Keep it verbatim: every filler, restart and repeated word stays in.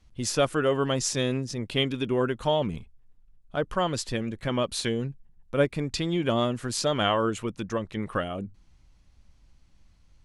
He suffered over my sins and came to the door to call me. I promised him to come up soon, but I continued on for some hours with the drunken crowd.